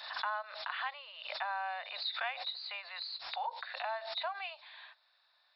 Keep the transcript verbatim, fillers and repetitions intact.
Um, honey, uh, it's great to see this book. Uh, tell me,